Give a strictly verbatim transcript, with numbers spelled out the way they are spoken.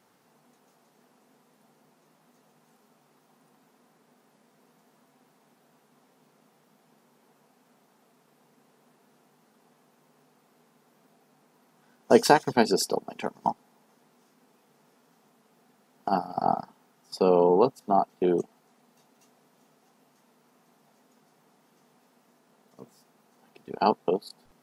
Like, Sacrifice is still my terminal. Uh, so let's not do... Let's, I could do Outpost.